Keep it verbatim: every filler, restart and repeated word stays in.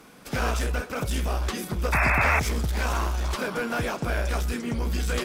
Wiara jednak prawdziwa i zgubna skrytka rzutka. Plebel na japę, każdy mi mówi, że